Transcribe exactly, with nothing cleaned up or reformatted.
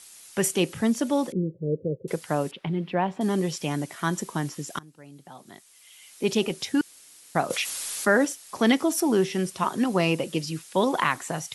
but stay principled in your therapeutic approach and address and understand the consequences on brain development. They take a two approach. First, clinical solutions taught in a way that gives you full access to